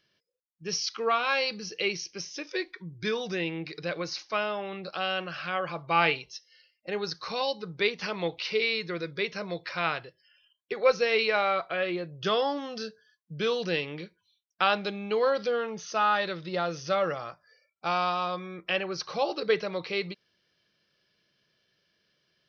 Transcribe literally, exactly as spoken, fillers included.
describes a specific building that was found on Har Habayit, and it was called the Beit HaMoked or the Beit HaMokad. It was a, uh, a domed building on the northern side of the Azara, um, and it was called the Beit HaMoked